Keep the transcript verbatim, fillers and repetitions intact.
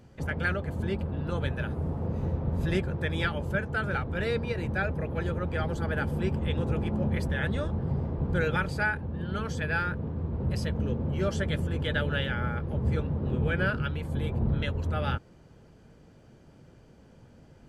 Está claro que Flick no vendrá. Flick tenía ofertas de la Premier y tal, por lo cual yo creo que vamos a ver a Flick en otro equipo este año, pero el Barça no será ese club. Yo sé que Flick era una opción muy buena, a mí Flick me gustaba